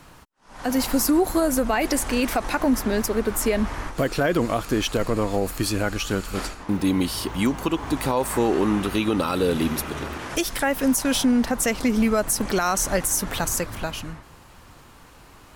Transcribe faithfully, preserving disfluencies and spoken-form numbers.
Also ich versuche, soweit es geht, Verpackungsmüll zu reduzieren. Bei Kleidung achte ich stärker darauf, wie sie hergestellt wird. Indem ich Bioprodukte kaufe und regionale Lebensmittel. Ich greife inzwischen tatsächlich lieber zu Glas als zu Plastikflaschen.